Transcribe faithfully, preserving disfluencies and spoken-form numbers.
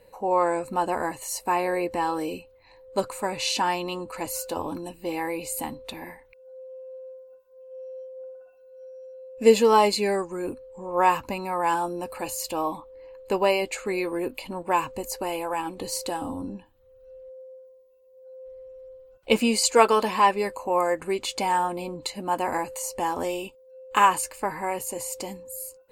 core of Mother Earth's fiery belly, look for a shining crystal in the very center. Visualize your root wrapping around the crystal, the way a tree root can wrap its way around a stone. If you struggle to have your cord reach down into Mother Earth's belly, ask for her assistance.